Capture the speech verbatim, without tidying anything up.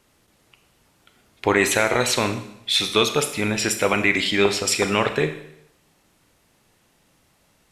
Por esa razón, sus dos bastiones estaban dirigidos hacia el norte.